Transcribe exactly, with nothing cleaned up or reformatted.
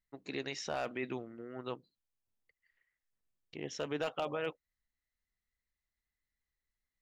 Não queria nem saber do mundo. Queria saber da cabana.